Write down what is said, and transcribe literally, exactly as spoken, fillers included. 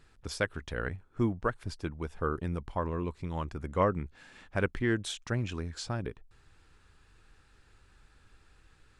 The secretary, who breakfasted with her in the parlor looking on to the garden, had appeared strangely excited.